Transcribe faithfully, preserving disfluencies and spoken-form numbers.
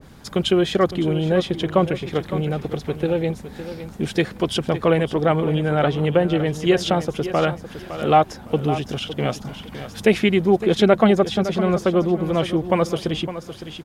skończyły środki unijne, czy kończą się środki unijne na tą perspektywę, więc już tych potrzeb na kolejne programy unijne na razie nie będzie, więc jest szansa przez parę lat oddłużyć troszeczkę miasta. W tej chwili dług, jeszcze na koniec dwa tysiące siedemnastego dług wynosił ponad sto czterdzieści